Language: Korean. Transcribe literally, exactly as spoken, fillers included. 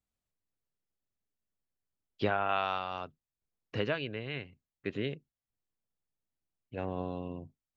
야, 대장이네. 그지? 야,